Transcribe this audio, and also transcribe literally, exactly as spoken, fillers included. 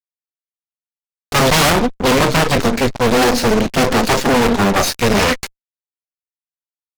Ondoan, demokratikokiko duen zerbitzu plataformako bazkideek